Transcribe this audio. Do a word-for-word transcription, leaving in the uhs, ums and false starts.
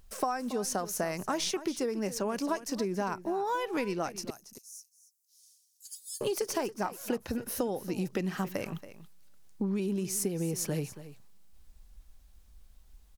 find yourself saying, I should be doing this, or I'd like to do that, or I'd really like to do this. I want you to take that flippant thought that you've been having really seriously.